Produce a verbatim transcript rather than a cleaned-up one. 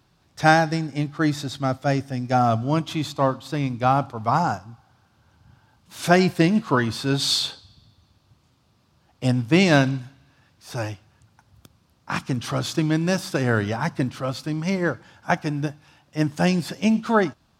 Tithing increases my faith in God. Once you start seeing God provide, faith increases, and then say, I can trust Him in this area. I can trust Him here. I can, and things increase.